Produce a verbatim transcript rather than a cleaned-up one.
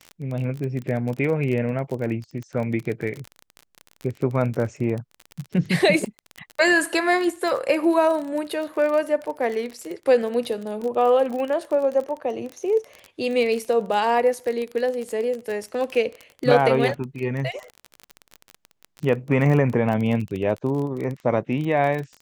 Imagínate si te da motivos y en un apocalipsis zombie que te, que es tu fantasía. Ay, pues es que me he visto, he jugado muchos juegos de apocalipsis, pues no muchos, no he jugado algunos juegos de apocalipsis y me he visto varias películas y series, entonces como que lo Claro, tengo ya en... tú tienes, ya tú tienes el entrenamiento, ya tú, eh, para ti ya es